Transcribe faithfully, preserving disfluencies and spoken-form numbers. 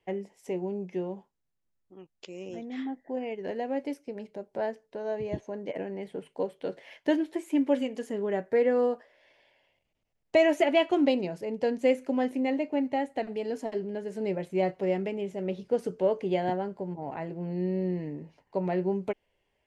según yo. Ok. Ay, no me acuerdo. La verdad es que mis papás todavía fondearon esos costos. Entonces no estoy cien por ciento segura, pero, pero se había convenios. Entonces, como al final de cuentas también los alumnos de esa universidad podían venirse a México, supongo que ya daban como algún, como algún